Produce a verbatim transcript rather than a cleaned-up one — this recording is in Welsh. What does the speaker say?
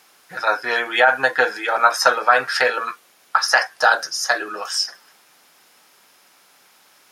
gyda ddewiad negyddion ar sylfaen ffilm asetad selwlos.